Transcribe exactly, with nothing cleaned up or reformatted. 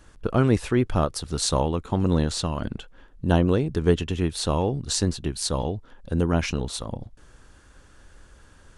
but only three parts of the soul are commonly assigned, namely the vegetative soul, the sensitive soul, and the rational soul.